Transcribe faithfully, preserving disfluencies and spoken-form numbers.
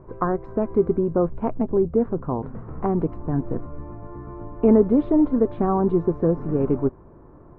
are expected to be both technically difficult and expensive. In addition to the challenges associated with